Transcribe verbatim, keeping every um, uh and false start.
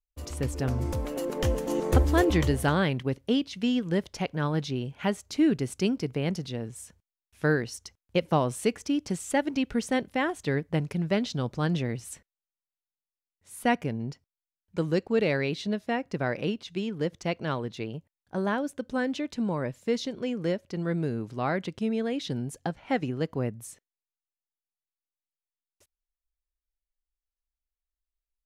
system. A plunger designed with H V lift technology has two distinct advantages. First, it falls sixty to seventy percent faster than conventional plungers. Second, the liquid aeration effect of our H V lift technology allows the plunger to more efficiently lift and remove large accumulations of heavy liquids.